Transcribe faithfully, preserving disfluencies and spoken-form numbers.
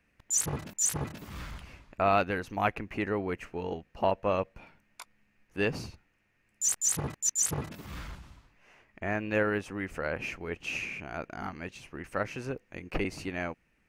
Uh, there's my computer, which will pop up this. And there is refresh, which uh, um, it just refreshes it in case, you know,